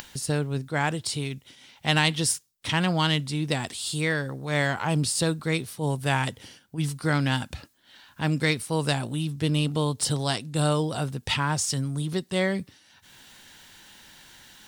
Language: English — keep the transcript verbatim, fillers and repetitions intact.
episode with gratitude. And I just kind of want to do that here, where I'm so grateful that we've grown up. I'm grateful that we've been able to let go of the past and leave it there.